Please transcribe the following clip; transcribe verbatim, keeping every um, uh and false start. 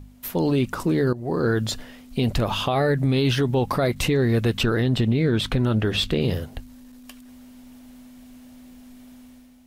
fully clear words into hard, measurable criteria that your engineers can understand.